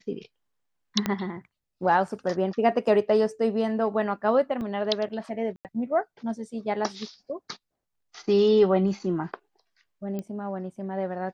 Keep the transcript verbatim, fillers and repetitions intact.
civil. Wow, súper bien. Fíjate que ahorita yo estoy viendo, bueno, acabo de terminar de ver la serie de Black Mirror. No sé si ya la has visto tú. Sí, buenísima. Buenísima, buenísima, de verdad